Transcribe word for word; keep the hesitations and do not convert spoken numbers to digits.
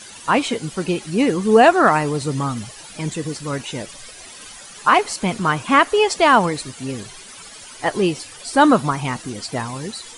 I shouldn't forget you, whoever I was among, answered his lordship. I've spent my happiest hours with you. At least, some of my happiest hours.